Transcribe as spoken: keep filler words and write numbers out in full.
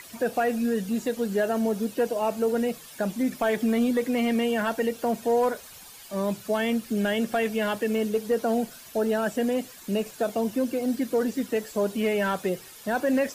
पे five USD से कुछ ज़्यादा मौजूद थे, तो आप लोगों ने कंप्लीट फाइव नहीं लिखने हैं। मैं यहाँ पे लिखता हूँ फोर पॉइंट नाइन फाइव, यहाँ पे मैं लिख देता हूँ और यहाँ से मैं नेक्स्ट करता हूँ, क्योंकि इनकी थोड़ी सी टेक्स्ट होती है यहाँ पे। यहाँ पे नेक्स्ट